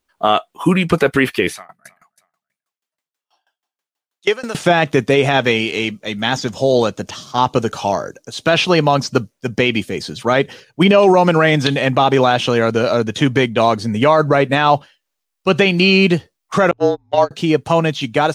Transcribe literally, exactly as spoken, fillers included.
Uh, who do you put that briefcase on right now? Given the fact that they have a, a, a massive hole at the top of the card, especially amongst the, the baby faces, right? We know Roman Reigns and, and Bobby Lashley are the are the two big dogs in the yard right now, but they need credible marquee opponents. You got to